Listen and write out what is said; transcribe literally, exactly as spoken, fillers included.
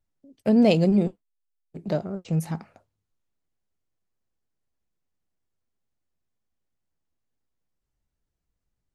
呃，哪个女的挺惨的？